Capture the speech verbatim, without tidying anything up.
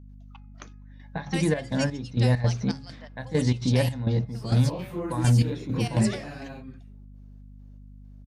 وقتی که در کنار یکدیگر هستیم، وقتی از یکدیگر حمایت می‌کنیم، با هم دیگه شکوفا می‌شیم.